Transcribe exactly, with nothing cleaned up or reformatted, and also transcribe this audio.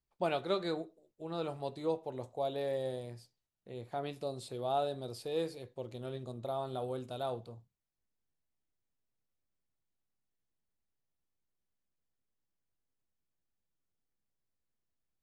Bueno, creo que u- uno de los motivos por los cuales eh, Hamilton se va de Mercedes es porque no le encontraban la vuelta al auto.